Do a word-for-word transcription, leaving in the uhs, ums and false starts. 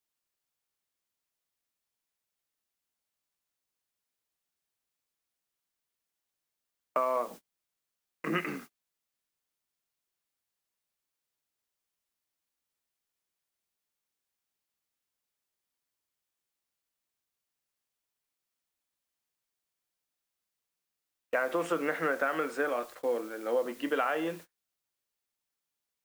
اه. يعني تقصد ان احنا نتعامل زي الاطفال اللي هو بتجيب العيل.